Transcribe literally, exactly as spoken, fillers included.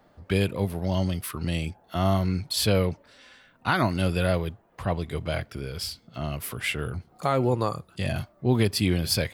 bit overwhelming for me. Um, so I don't know that I would probably go back to this uh, for sure. I will not. Yeah. We'll get to you in a second.